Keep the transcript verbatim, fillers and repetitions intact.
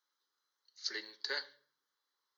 Flinte